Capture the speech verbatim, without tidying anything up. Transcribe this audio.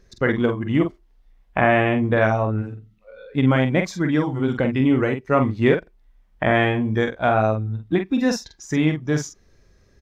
this particular video. And um, in my next video, we will continue right from here. And um, let me just save this